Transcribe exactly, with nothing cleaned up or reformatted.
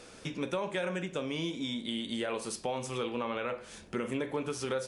Y me tengo que dar mérito a mí y, y, y a los sponsors de alguna manera, pero en fin de cuentas es gracias